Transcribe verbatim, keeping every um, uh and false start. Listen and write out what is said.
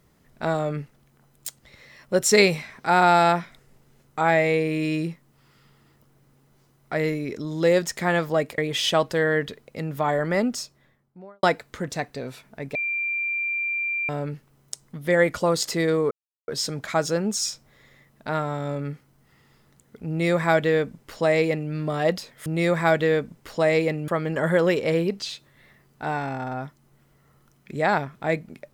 Um, let's see. Uh, I, I lived kind of like a sheltered environment, more like protective, I guess. Um, very close to some cousins. Um, knew how to play in mud, knew how to play in from an early age. Uh, yeah, I,